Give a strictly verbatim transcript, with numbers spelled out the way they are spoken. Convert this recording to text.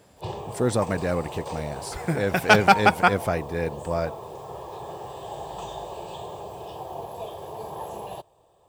First off, my dad would have kicked my ass if, if, if, if I did, but